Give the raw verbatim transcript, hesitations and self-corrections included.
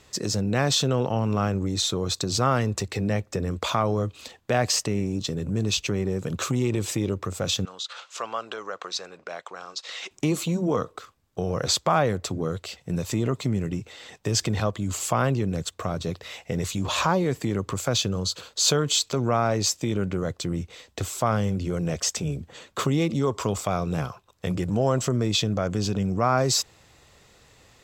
is a national online resource designed to connect and empower backstage and administrative and creative theater professionals from underrepresented backgrounds. If you work or aspire to work in the theater community, this can help you find your next project. And if you hire theater professionals, search the Rise Theater Directory to find your next team. Create your profile now and get more information by visiting Rise